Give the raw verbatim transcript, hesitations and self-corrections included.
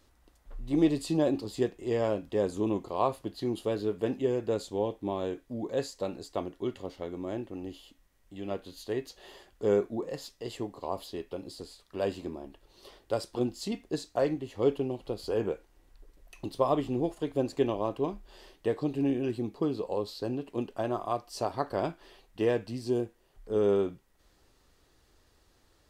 Die Mediziner interessiert eher der Sonograph, beziehungsweise wenn ihr das Wort mal U S, dann ist damit Ultraschall gemeint und nicht United States, äh, U S-Echograph seht, dann ist das gleiche gemeint. Das Prinzip ist eigentlich heute noch dasselbe. Und zwar habe ich einen Hochfrequenzgenerator, der kontinuierlich Impulse aussendet und eine Art Zerhacker, der diese äh,